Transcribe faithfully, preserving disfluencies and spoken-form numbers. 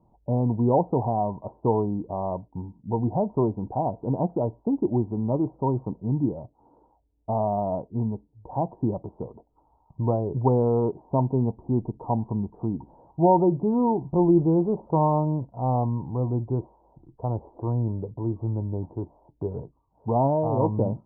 And we also have a story, uh, well, we had stories in the past, and actually I think it was another story from India uh, in the taxi episode, right, where something appeared to come from the trees. Well, they do believe there is a strong um, religious kind of stream that believes in the nature spirit. Right, um, okay.